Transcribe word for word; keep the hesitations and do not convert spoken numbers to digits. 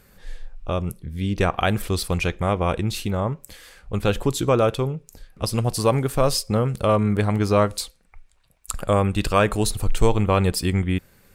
ähm, wie der Einfluss von Jack Ma war in China. Und vielleicht kurze Überleitung. Also nochmal zusammengefasst, ne? ähm, wir haben gesagt, ähm, die drei großen Faktoren waren jetzt irgendwie